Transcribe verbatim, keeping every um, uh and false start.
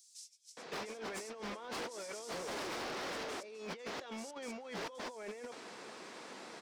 tiene el veneno más poderoso e inyecta muy muy poco veneno